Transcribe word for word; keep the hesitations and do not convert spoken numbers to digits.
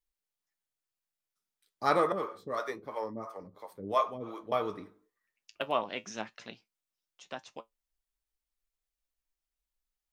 I don't know. Sorry, I didn't cover my mouth on the cough there. Why, why, why would he? Well, exactly. That's what